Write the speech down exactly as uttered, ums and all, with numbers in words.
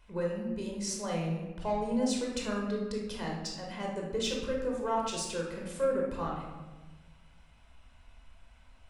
When, being slain, Paulinus returned into Kent and had the bishopric of Rochester conferred upon him.